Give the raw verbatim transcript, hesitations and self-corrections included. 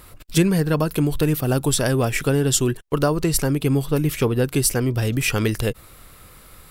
जिनमें हैदराबाद के मुख्तलिफ इलाकों से आए हुए आशिकाने रसूल और दावत इस्लामी के मुख्तलिफ शोबेदात के इस्लामी भाई भी शामिल थे।